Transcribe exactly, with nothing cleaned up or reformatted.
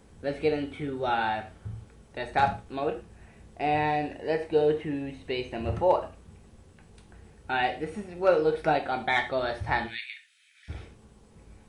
let's get into uh, desktop mode, and let's go to space number four. Alright, this is what it looks like on Mac O S ten right here.